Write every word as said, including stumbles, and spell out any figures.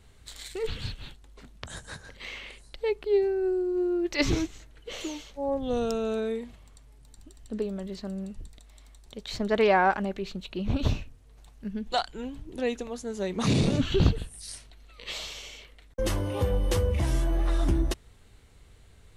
Tak cute. Dobrý, Madison. Teď jsem tady já a ne písničky. mhm. No, tady to moc nezajímá.